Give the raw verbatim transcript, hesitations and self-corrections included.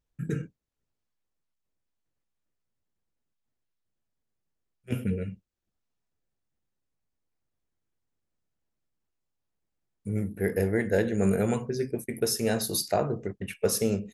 Uhum. Hum, É verdade, mano. É uma coisa que eu fico assim assustado, porque, tipo assim.